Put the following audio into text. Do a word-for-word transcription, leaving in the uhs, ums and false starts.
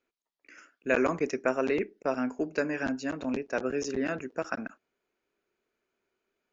La langue était parlée par un groupe d'Amérindiens dans l'État brésilien du Paraná.